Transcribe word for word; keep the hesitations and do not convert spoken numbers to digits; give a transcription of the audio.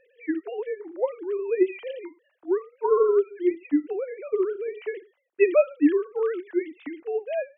people in one relation refer to a tuple in another relation, they must be referring to a tuple that